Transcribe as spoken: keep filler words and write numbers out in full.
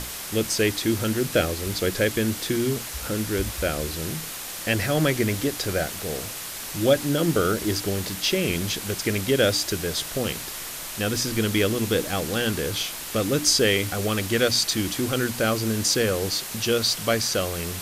let's say two hundred thousand. So I type in two hundred thousand. And how am I going to get to that goal? What number is going to change that's going to get us to this point? Now this is going to be a little bit outlandish, but let's say I want to get us to two hundred thousand in sales just by selling